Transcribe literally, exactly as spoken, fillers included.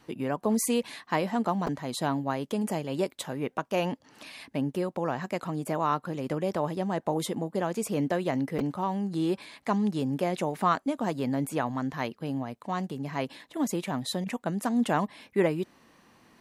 娛樂公司喺香港問題上為經濟利益取悅北京。名叫布萊克嘅抗議者話，佢嚟到呢度係因為暴雪冇幾耐之前對人權抗議禁言嘅做法，呢個係言論自由問題。佢認為關鍵嘅係中國市場迅速咁增長，越嚟越